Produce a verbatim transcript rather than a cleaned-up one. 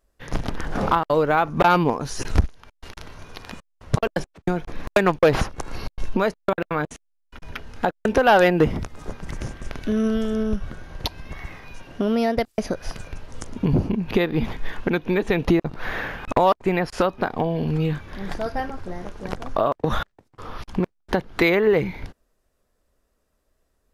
Ahora vamos. Hola, señor. Bueno, pues, muéstrame más. ¿A cuánto la vende? Mm, un millón de pesos. Qué bien. Bueno, tiene sentido. Oh, tiene sótano. Oh, mira. Un sótano, claro, claro. Oh, mira esta tele.